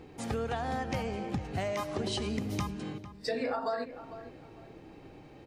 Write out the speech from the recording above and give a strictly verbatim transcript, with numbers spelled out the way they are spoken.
चलिए अब बारी